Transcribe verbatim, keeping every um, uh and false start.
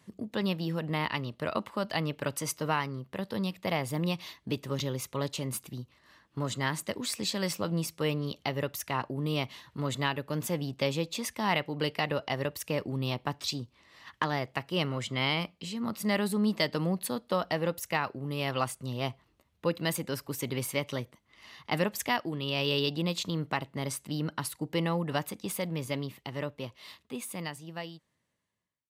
Úplně výhodné ani pro obchod, ani pro cestování, proto některé země vytvořily společenství. Možná jste už slyšeli slovní spojení Evropská unie, možná dokonce víte, že Česká republika do Evropské unie patří. Ale taky je možné, že moc nerozumíte tomu, co to Evropská unie vlastně je. Pojďme si to zkusit vysvětlit. Evropská unie je jedinečným partnerstvím a skupinou dvaceti sedmi zemí v Evropě. Ty se nazývají